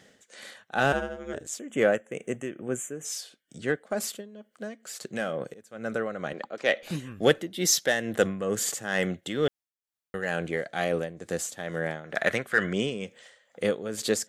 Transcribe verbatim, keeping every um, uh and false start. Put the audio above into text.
Um, Sergio, I think it was this your question up next? No, it's another one of mine. Okay, mm-hmm. What did you spend the most time doing around your island this time around? I think for me, it was just